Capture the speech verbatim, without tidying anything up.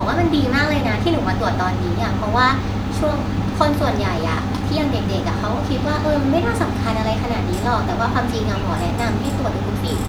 ว่ามันดีมากเลยนะที่หนูมาตรวจตอนนี้อ่ะเพราะว่าช่วงคนส่วนใหญ่อ่ะที่ยังเด็กๆอ่ะเขาคิดว่าเออไม่น่าสำคัญอะไรขนาดนี้หรอกแต่ว่าความจริงอ่ะหมอแนะนำให้ตรวจทุกปี